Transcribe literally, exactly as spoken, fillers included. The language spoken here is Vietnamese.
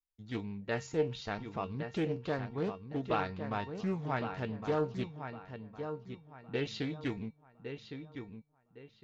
dùng đã xem sản phẩm trên trang web của bạn mà chưa hoàn thành giao dịch để sử dụng để sử dụng